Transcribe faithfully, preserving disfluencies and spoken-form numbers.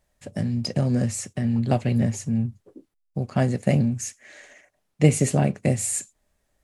and illness and loveliness and all kinds of things. This is like this